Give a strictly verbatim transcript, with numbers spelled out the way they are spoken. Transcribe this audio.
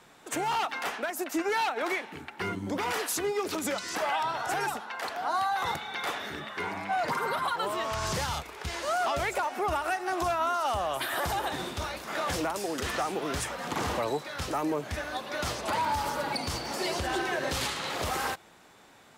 좋아! 나이스 디그야! 여기! 누가 봐도 지민경 선수야! 살렸어! 아! 누가 봐도 지 야! 아, 왜 이렇게 앞으로 나가 있는 거야? 나 한번 올려, 나 한번 올려줘. 뭐라고? 나 한번.